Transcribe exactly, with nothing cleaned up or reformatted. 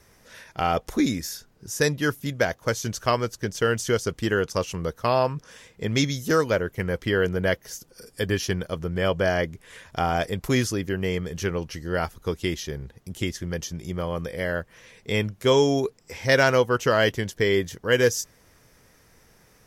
Uh, please send your feedback, questions, comments, concerns to us at peter at slushholm dot com, and maybe your letter can appear in the next edition of the mailbag. Uh, and please leave your name and general geographic location in case we mention the email on the air. And go head on over to our iTunes page, write us